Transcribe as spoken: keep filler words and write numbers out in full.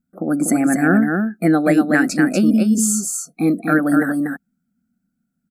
Examiner in the late nineteen eighties and early nineties.